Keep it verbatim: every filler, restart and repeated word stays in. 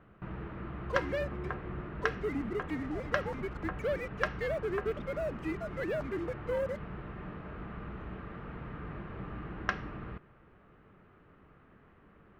Commenti! Questo libro si dilunga con descrizioni e chiacchierate dei personaggi, annoiando il lettore.